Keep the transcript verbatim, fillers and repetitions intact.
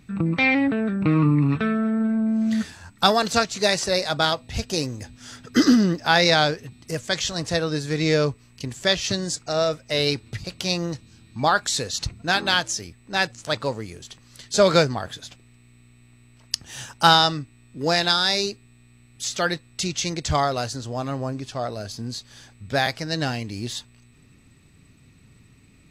I want to talk to you guys today about picking. I uh, affectionately entitled this video, Confessions of a Picking Marxist. Not Nazi. Not like overused. So we'll go with Marxist. Um, when I started teaching guitar lessons, one-on-one guitar lessons, back in the nineties,